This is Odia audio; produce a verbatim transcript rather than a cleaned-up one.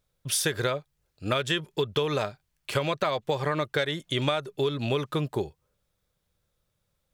ଖୁବ୍‌ଶୀଘ୍ର, ନଜିବ୍-ଉଦ୍-ଦୌଲା କ୍ଷମତା ଅପହରଣକାରୀ ଇମାଦ୍-ଉଲ୍-ମୁଲ୍କ୍‌ଙ୍କୁ